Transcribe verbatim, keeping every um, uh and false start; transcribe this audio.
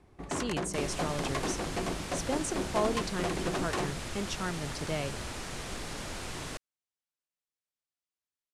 Succeed, say astrologers. Spend some quality time with your partner and charm them today.